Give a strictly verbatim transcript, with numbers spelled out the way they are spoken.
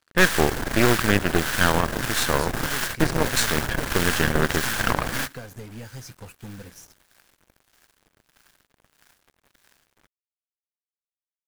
Therefore, the augmentative power of the soul is not distinct from the generative power.